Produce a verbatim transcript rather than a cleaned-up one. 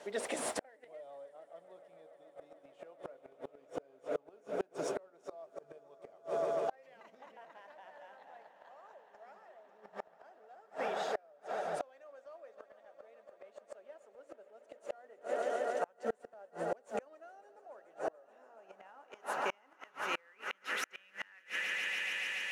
We just get started. Well, I, I'm looking at the, the, the show prep, and it literally says, Elizabeth to start us off, and then look out. I know. Like, oh, right. I love these shows. So I know, as always, we're going to have great information. So yes, Elizabeth, let's get started. Talk to us about what's going on in the mortgage world. Oh, you know, it's been a very interesting